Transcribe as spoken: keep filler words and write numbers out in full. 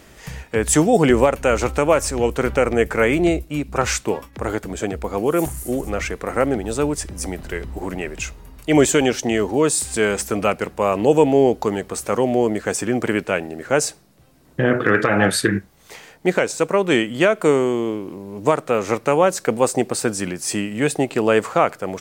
Ці ўвогуле варта жартаваць у аўтарытарнай краіне і пра што? Пра гэта мы сёння пагаворым у нашай праграме. Мяне завуць Дмітрый Гурневіч. І мой сённяшні госць, стендапер па-новаму, комік па-старому, Міхась Ілін. Прывітанне, Міхась. Прывітанне ўсім. Міхась, сапраўды, як варта жартаваць, каб вас не пасадзілі? Ці ёсць нейкі лайфхак? Таму